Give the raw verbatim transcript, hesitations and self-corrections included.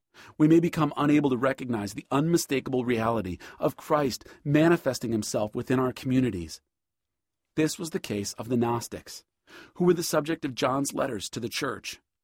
We may become unable to recognize the unmistakable reality of Christ manifesting himself within our communities. This was the case of the Gnostics, who were the subject of John's letters to the church.